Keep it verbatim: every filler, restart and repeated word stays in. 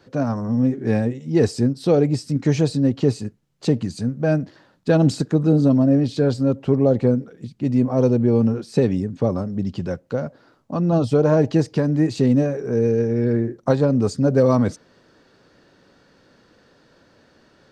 Tamam mı? E, yesin. Sonra gitsin köşesine kesin, çekilsin. Ben canım sıkıldığın zaman evin içerisinde turlarken gideyim arada bir onu seveyim falan bir iki dakika. Ondan sonra herkes kendi şeyine e, ajandasına devam etsin.